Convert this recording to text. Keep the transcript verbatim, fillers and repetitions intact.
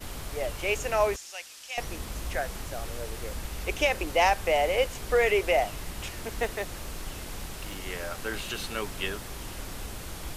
Yeah, Jason always was like, it can't be, he tries to tell me over here, it can't be that bad, it's pretty bad. Yeah, there's just no give.